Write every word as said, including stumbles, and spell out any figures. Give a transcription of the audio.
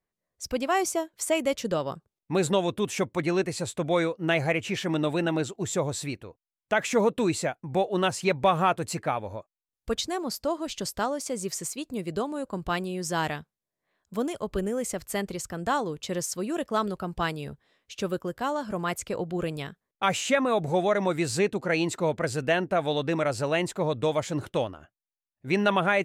Сподіваюся, все йде чудово. Ми знову тут, щоб поділитися з тобою найгарячішими новинами з усього світу. Так що готуйся, бо у нас є багато цікавого. Почнемо з того, що сталося зі всесвітньо відомою компанією Zara. Вони опинилися в центрі скандалу через свою рекламну кампанію, що викликала громадське обурення. А ще ми обговоримо візит українського президента Володимира Зеленського до Вашингтона. Він намагається